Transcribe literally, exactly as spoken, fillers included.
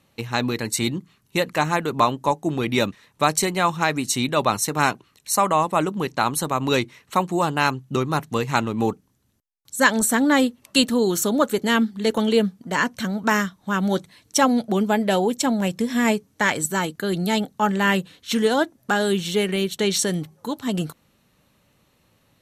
hai mươi tháng chín, hiện cả hai đội bóng có cùng mười điểm và chia nhau hai vị trí đầu bảng xếp hạng. Sau đó vào lúc mười tám giờ ba mươi, Phong Phú Hà Nam đối mặt với Hà Nội một. Rạng sáng nay, kỳ thủ số một Việt Nam Lê Quang Liêm đã thắng ba hòa một trong bốn ván đấu trong ngày thứ hai tại giải cờ nhanh online Julius Baer Generation Cup hai nghìn không trăm